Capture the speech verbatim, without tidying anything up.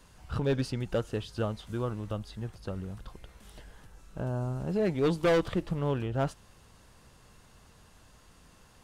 ხმების იმიტაციაში ძალიან ცუდი ვარ, ნუ დამცინებთ ძალიან გთხოვთ. აა ესე იგი ოცდაოთხი ნული რას